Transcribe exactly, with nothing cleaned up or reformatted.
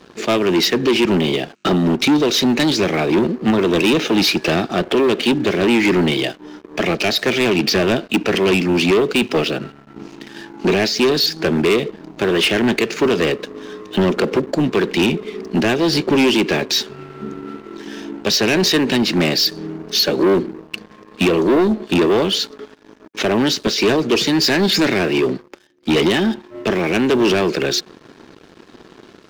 Fabra disset de Gironella. Amb motiu dels cent anys de ràdio, m'agradaria felicitar a tot l'equip de Ràdio Gironella per la tasca realitzada i per la il·lusió que hi posen. Gràcies, també, per deixar-me aquest foradet, en el que puc compartir dades i curiositats. Passaran cent anys més, segur, i algú, llavors, farà un especial dos-cents anys de ràdio, i allà parlaran de vosaltres,